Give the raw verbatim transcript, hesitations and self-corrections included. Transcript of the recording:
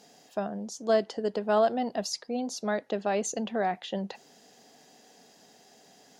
Smartphones led to the development of screen-smart device interaction technology.